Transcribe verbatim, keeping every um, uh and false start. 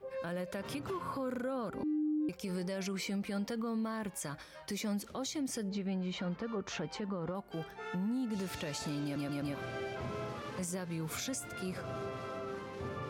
ale takiego horroru, jaki wydarzył się piątego marca tysiąc osiemset dziewięćdziesiątego trzeciego roku, nigdy wcześniej nie, nie, nie, nie. Zabił wszystkich